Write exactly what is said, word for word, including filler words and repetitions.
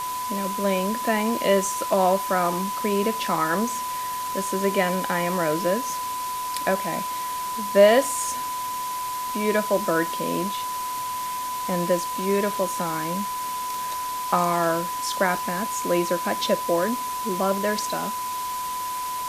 you know, bling thing is all from Creative Charms. This is, again, I Am Roses. Okay, this beautiful bird cage and this beautiful sign are Scrap Mats, laser cut chipboard. Love their stuff.